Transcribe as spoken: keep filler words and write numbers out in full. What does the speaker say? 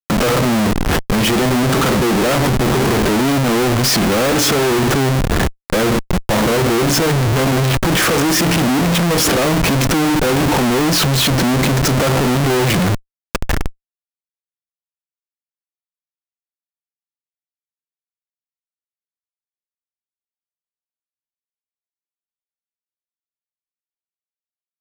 tá ingerindo muito carboidrato, pouca proteína, ou vice-versa, então é, o papel deles é realmente tipo, de fazer esse equilíbrio e te mostrar o que, que tu deve comer e substituir o que, que tu tá comendo hoje, né?